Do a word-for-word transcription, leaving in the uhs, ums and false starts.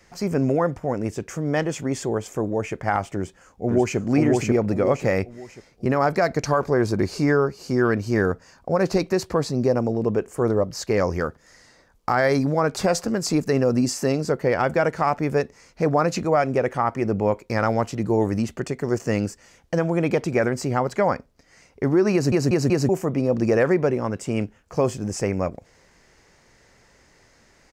even more importantly, it's a tremendous resource for worship pastors or There's worship leaders worship, to be able to go, worship, okay, worship. you know, I've got guitar players that are here, here, and here. I want to take this person and get them a little bit further up the scale here. I want to test them and see if they know these things. Okay, I've got a copy of it. Hey, why don't you go out and get a copy of the book, and I want you to go over these particular things, and then we're going to get together and see how it's going. It really is a, is a, is a, is a tool for being able to get everybody on the team closer to the same level.